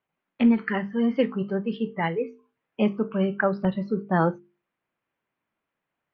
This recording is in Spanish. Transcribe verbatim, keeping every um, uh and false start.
En el caso de circuitos digitales, esto puede causar resultados